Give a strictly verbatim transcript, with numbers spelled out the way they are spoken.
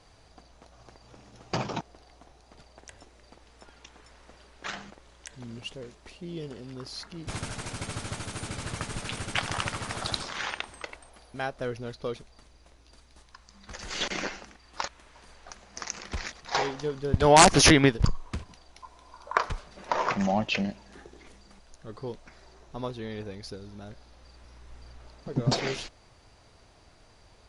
I'm gonna start peeing in the skeet. Matt, there was no explosion. Hey, don't, don't watch the stream either. I'm watching it. Oh, cool. I'm not doing anything, so it doesn't matter. Okay,